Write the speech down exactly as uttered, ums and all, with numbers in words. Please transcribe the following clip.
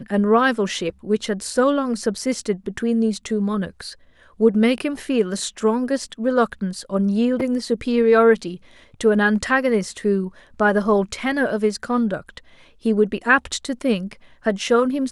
and rivalship which had so long subsisted between these two monarchs would make him feel the strongest reluctance on yielding the superiority to an antagonist who, by the whole tenor of his conduct, he would be apt to think had shown himself